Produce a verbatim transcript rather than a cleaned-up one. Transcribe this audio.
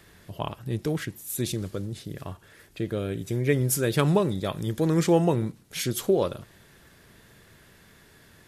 的话，那都是自性的本体啊。这个已经任意自在，像梦一样，你不能说梦是错的。